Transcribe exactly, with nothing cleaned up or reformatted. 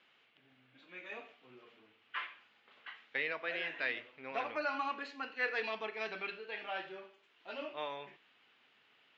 Masumay kayo? Wala po. Kanina pa hinihintay. Dapat ano? Pala mga best man care tayo, mga barkada. Meron dito tayong radyo. Ano? Oo.